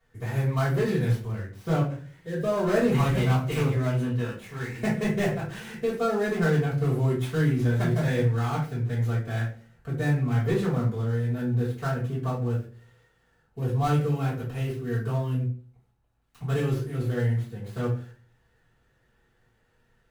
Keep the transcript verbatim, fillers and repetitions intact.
and my vision is blurred. So it's already hard enough to... he runs into a tree. Yeah, it's already hard enough to avoid trees, as we say, and rocks and things like that. But then my vision went blurry, and then just trying to keep up with with Michael at the pace we were going. But it was it was very interesting. So